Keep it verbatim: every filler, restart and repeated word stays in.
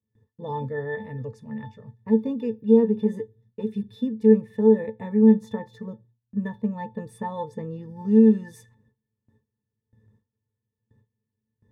longer and looks more natural. I think it, yeah, because if you keep doing filler, everyone starts to look nothing like themselves, and you lose